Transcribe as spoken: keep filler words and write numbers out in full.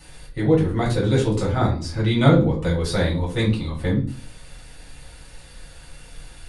It would have mattered little to Hans had he known what they were saying or thinking of him.